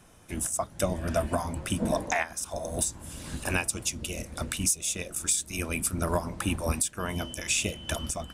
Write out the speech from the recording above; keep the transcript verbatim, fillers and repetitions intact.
You fucked over the wrong people, assholes. And that's what you get, a piece of shit for stealing from the wrong people and screwing up their shit, dumb fuck.